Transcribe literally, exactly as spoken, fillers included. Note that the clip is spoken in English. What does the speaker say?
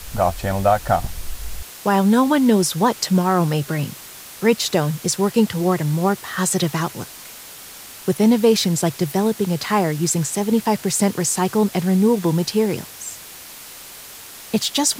golf channel dot com. While no one knows what tomorrow may bring, Bridgestone is working toward a more positive outlook. With innovations like developing a tire using seventy-five percent recycled and renewable materials. It's just